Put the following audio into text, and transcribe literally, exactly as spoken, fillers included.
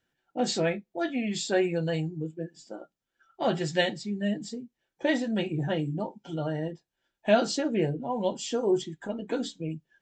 I'm sorry, why did you say your name was Minister? Oh, just Nancy, Nancy. Pleasure to meet you. Hey, not Plied. How's Sylvia? Oh, I'm not sure. She's kind of ghosted me.